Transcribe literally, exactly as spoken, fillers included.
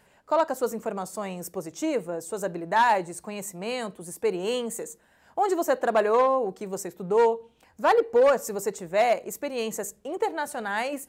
Coloca suas informações positivas, suas habilidades, conhecimentos, experiências, onde você trabalhou, o que você estudou. Vale pôr, se você tiver, experiências internacionais